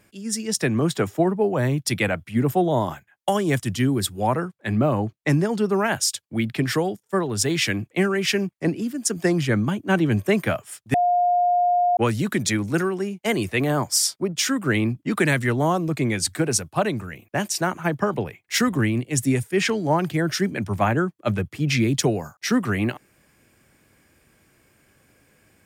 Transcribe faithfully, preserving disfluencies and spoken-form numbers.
Easiest and most affordable way to get a beautiful lawn. All you have to do is water and mow, and they'll do the rest. Weed control, fertilization, aeration, and even some things you might not even think of. Well, you can do literally anything else. With TruGreen, you can have your lawn looking as good as a putting green. That's not hyperbole. TruGreen is the official lawn care treatment provider of the P G A Tour. TruGreen...